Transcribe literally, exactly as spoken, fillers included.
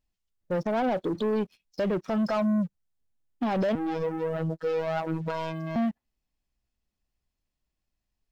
Rồi sau đó là tụi tôi sẽ được phân công à, đến